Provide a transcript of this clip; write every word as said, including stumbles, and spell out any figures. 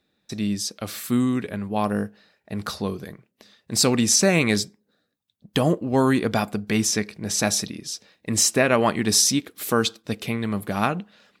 necessities of food and water and clothing. And so what he's saying is, don't worry about the basic necessities. Instead, I want you to seek first the kingdom of God